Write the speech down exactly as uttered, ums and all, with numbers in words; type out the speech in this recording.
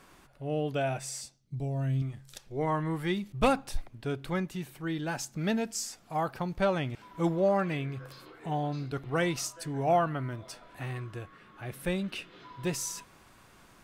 Old ass, boring war movie. But the twenty-three last minutes are compelling. A warning on the race to armament. And I think this